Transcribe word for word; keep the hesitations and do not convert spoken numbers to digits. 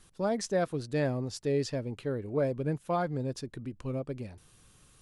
Flagstaff was down, the stays having carried away, but in five minutes it could be put up again.